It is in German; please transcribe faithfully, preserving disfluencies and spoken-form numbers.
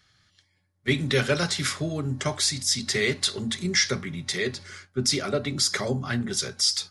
Wegen der relativ hohen Toxizität und Instabilität wird sie allerdings kaum eingesetzt.